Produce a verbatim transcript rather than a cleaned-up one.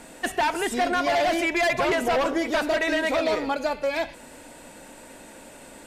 Establish करना पड़ेगा CBI को ये सब कस्टडी लेने के लिए। मर जाते हैं